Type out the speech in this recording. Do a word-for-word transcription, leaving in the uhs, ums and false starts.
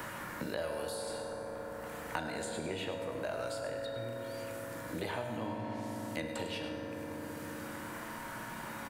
there was an instigation from the other side. They have no intention